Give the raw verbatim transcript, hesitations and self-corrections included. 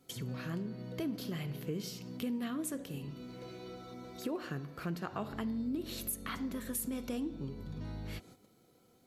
Johann, dem kleinen Fisch, genauso ging. Johann konnte auch an nichts anderes mehr denken.